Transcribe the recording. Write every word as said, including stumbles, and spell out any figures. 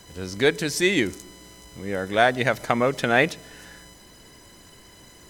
It is good to see you. We are glad you have come out tonight.